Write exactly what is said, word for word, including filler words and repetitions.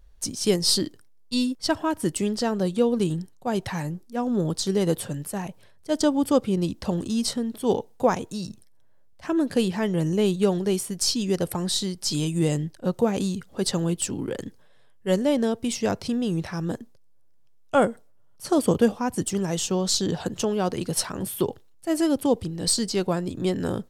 几件事。一，像花子君这样的幽灵、怪谈、妖魔之类的存在，在这部作品里统一称作怪异。他们可以和人类用类似契约的方式结缘，而怪异会成为主人，人类呢必须要听命于他们。二，厕所对花子君来说是很重要的一个场所。在这个作品的世界观里面呢，